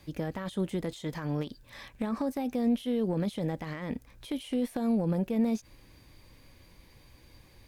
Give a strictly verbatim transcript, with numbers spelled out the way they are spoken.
一个大数据的池塘里，然后再根据我们选的答案去区分我们跟那些